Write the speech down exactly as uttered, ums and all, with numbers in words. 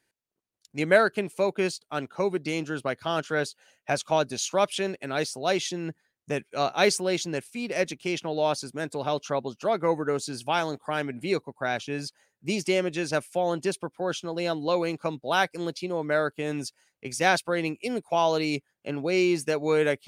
The American focused on COVID dangers, by contrast, has caused disruption and isolation that uh, isolation that feed educational losses, mental health troubles, drug overdoses, violent crime, and vehicle crashes. These damages have fallen disproportionately on low-income Black and Latino Americans, exacerbating inequality in ways that would, I